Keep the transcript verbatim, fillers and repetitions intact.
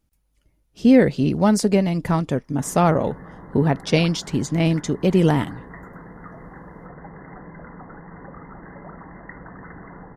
Here he once again encountered Massaro, who had changed his name to Eddie Lang.